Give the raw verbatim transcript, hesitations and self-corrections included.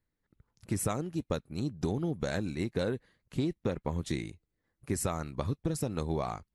किसान की पत्नी दोनों बैल लेकर खेत पर पहुंची। किसान बहुत प्रसन्न हुआ।